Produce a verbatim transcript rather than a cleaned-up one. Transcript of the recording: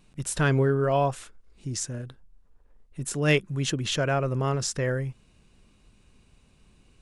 "It's time we were off," he said. "It's late. We shall be shut out of the monastery."